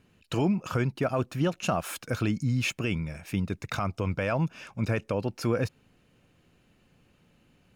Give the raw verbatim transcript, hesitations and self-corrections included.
Darum könnte ja auch die Wirtschaft ein bisschen einspringen, findet der Kanton Bern, und hat dazu ein